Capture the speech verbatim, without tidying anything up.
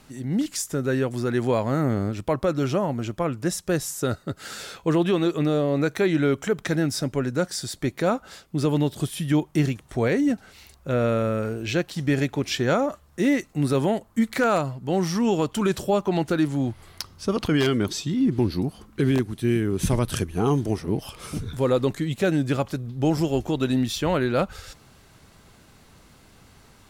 mixte d'ailleurs, vous allez voir, hein. Je ne parle pas de genre, mais je parle d'espèces. Aujourd'hui, on, on, on accueille le Club Canin Saint-Paul-et-Dax, S P E C A. Nous avons notre studio Éric Pouey, euh, Jackie Bérécochea et nous avons Uka. Bonjour tous les trois, comment allez-vous ? Ça va très bien, merci, bonjour. Eh bien écoutez, ça va très bien, bonjour. Voilà, donc Uka nous dira peut-être bonjour au cours de l'émission, elle est là.